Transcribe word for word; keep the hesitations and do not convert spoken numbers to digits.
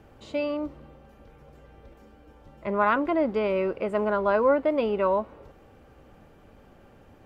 machine. And what I'm going to do is I'm going to lower the needle